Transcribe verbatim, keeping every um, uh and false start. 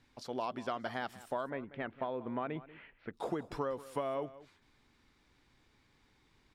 Also lobbies on behalf of Farman. You can't follow the money. It's a quid pro quo.